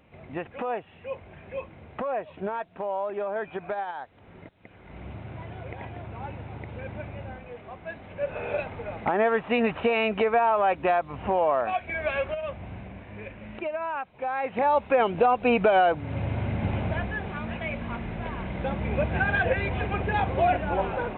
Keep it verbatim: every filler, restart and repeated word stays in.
Just push. Push, not pull. You'll hurt your back. I never seen a chain give out like that before. Get off, guys. Help him. Don't be bug. What's that? What's that?